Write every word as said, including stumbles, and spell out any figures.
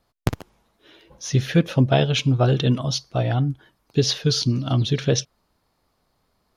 Sie führt vom Bayerischen Wald in Ostbayern bis Füssen am Südwestlichen